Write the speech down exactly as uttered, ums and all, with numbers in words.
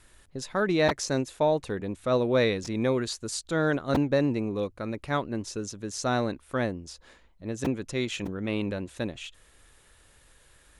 His hearty accents faltered and fell away as he noticed the stern, unbending look on the countenances of his silent friends, and his invitation remained unfinished.